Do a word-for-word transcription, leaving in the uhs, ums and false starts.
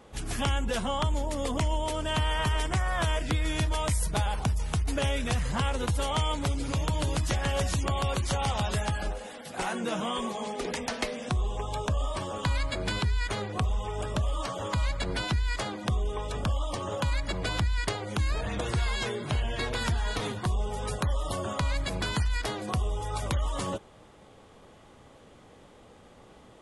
خنده هامون انرژی مثبت بین هر دو تامون رو چشم و چاله خنده هامون